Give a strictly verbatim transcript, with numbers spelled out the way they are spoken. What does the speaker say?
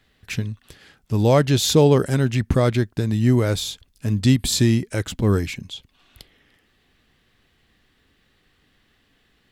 the largest solar energy project in the U S, and deep sea explorations.